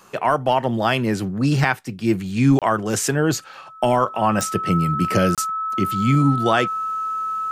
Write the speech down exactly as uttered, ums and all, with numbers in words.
Our bottom line is we have to give you, our listeners, our honest opinion, because if you like